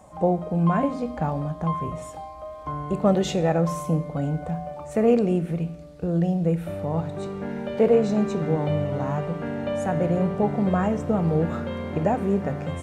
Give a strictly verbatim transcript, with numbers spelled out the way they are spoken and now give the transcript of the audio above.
pouco mais de calma talvez. E quando chegar aos cinquenta, serei livre, linda e forte, terei gente boa ao meu lado, saberei um pouco mais do amor e da vida, quem sabe.